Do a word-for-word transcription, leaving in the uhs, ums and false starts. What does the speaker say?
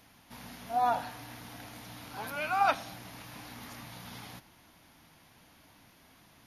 Ah. ¡Vámonos!